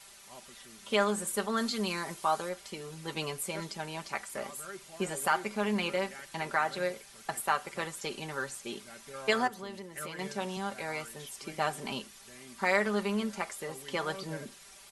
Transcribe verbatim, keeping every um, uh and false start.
Cale is a civil engineer and father of two living in San Antonio, Texas. He's a South Dakota native and a graduate of South Dakota State University. Cale has lived in the San Antonio area since two thousand eight. Prior to living in Texas, Cale lived in